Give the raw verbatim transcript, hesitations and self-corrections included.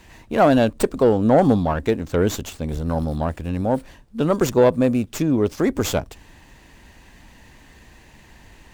You know, in a typical normal market, if there is such a thing as a normal market anymore, the numbers go up maybe two or three percent.